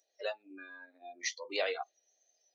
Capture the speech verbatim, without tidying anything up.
كلام مش طبيعي.